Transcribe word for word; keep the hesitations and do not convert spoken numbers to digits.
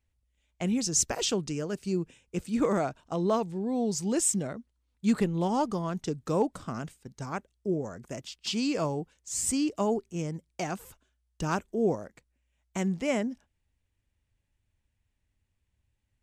And here's a special deal. If, you, if you're a, a Love Rules listener, you can log on to go conf dot org. That's G O C O N F dot org. And then